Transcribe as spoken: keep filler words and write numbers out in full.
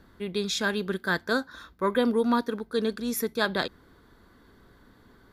Nuriuddin Syari berkata, program Rumah Terbuka Negeri setiap daerah